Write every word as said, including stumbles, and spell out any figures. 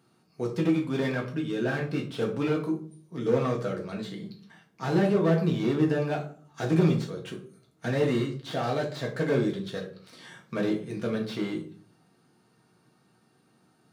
ఒత్తిడికి గురైనప్పుడు ఎలాంటి జబ్బులకు లోనవుతాడు మనిషి, అలాగే వాటిని ఏ విధంగా అధిగమించవచ్చు అనేది చాలా చక్కగా వివరించారు. మరి ఇంత మంచి